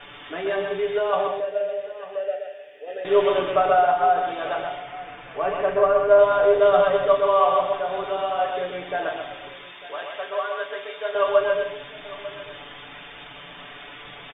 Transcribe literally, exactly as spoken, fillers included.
من يهد الله فلا مضل له ومن يضلل فلا هادي له واشهد ان لا اله الا الله وحده لا شريك له واشهد ان سيدنا ونبينا